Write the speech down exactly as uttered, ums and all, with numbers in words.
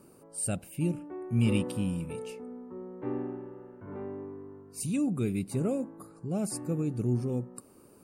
Сапфир Мерикиевич. С юга ветерок, ласковый дружок,